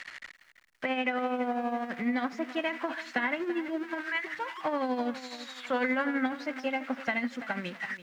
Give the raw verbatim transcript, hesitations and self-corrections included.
pero no se quiere acostar en ningún momento o solo no se quiere acostar en su camita.